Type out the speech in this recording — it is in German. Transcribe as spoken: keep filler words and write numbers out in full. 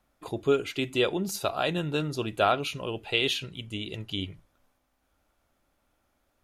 Gruppe steht der uns vereinenden solidarischen europäischen Idee entgegen.